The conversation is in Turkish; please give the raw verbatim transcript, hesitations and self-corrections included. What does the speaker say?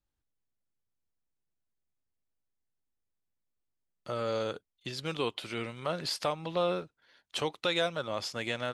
Ee, İzmir'de oturuyorum ben. İstanbul'a çok da gelmedim aslında. Genelde